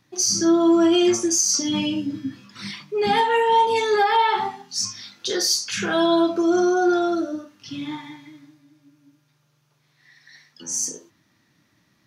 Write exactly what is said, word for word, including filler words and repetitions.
It's always the same, never any laughs, just trouble again. So